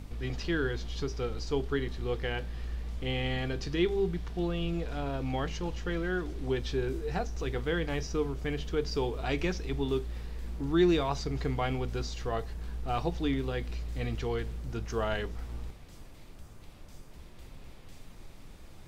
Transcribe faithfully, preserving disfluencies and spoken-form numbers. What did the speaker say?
the interior is just uh, so pretty to look at. And uh, today we'll be pulling a uh, Marshall trailer, which is, it has like a very nice silver finish to it, so I guess it will look really awesome combined with this truck. Uh, hopefully you like and enjoyed the drive.